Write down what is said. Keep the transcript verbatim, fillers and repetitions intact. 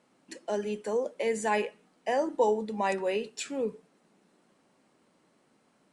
A little as I elbowed my way through.